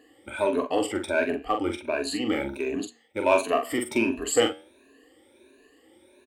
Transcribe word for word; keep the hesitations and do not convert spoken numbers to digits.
Helga Ostertag and published by Z-Man Games, it lost about fifteen percent.